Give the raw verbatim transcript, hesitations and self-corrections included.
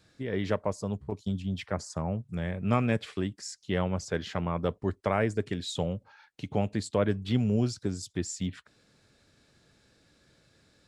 E aí, já passando um pouquinho de indicação, né? Na Netflix, que é uma série chamada Por Trás Daquele Som, que conta a história de músicas específicas.